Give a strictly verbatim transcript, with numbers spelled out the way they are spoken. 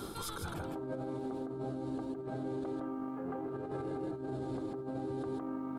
Пускай.